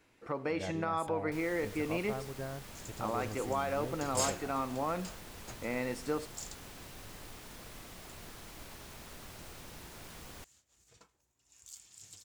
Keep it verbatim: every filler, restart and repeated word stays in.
Probation knob over here if you need it. I liked it wide open and I liked it on one, and it's still.